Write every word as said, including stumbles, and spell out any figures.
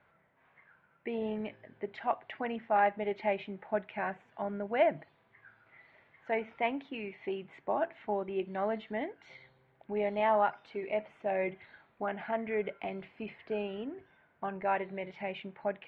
being the top twenty-five meditation podcasts on the web. So thank you, FeedSpot, for the acknowledgement. We are now up to episode one hundred fifteen on Guided Meditation Podcast.